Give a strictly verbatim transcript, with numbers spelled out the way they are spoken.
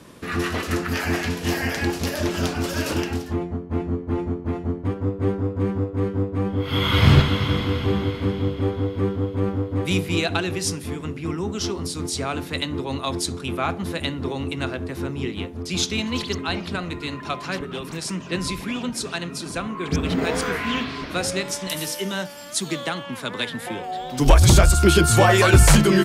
Wie wir alle wissen, führen biologische und soziale Veränderungen auch zu privaten Veränderungen innerhalb der Familie. Sie stehen nicht im Einklang mit den Parteibedürfnissen, denn sie führen zu einem Zusammengehörigkeitsgefühl, was letzten Endes immer zu Gedankenverbrechen führt. Du weißt, ich scheiß es mich in zwei, alles zieht um